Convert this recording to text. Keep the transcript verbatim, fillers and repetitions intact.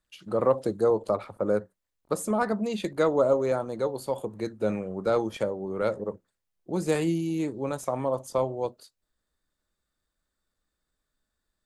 جربت الجو بتاع الحفلات، بس ما عجبنيش الجو قوي، يعني جو صاخب جدا ودوشة ورق وزعيق وناس عمالة تصوت.